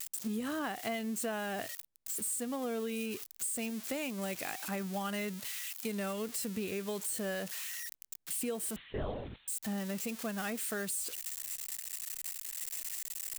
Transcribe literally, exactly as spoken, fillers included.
Yeah. And uh, similarly, same thing. Like I, I wanted, you know, to be able to feel fulfilled. And I think when I first